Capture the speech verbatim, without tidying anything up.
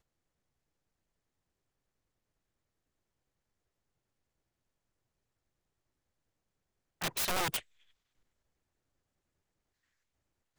Absolut.